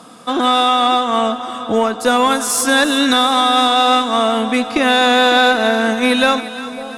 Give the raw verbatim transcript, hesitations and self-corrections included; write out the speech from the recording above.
وتوسلنا بك إلى